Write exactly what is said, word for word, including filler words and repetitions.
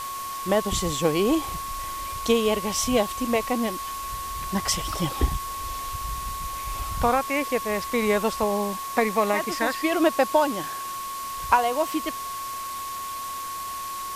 με έδωσε ζωή και η εργασία αυτή με έκανε να ξεχνιέμαι. Τώρα τι έχετε σπίτι εδώ στο περιβολάκι σας? Κάτι το σπίρω με πεπόνια, αλλά εγώ φύτε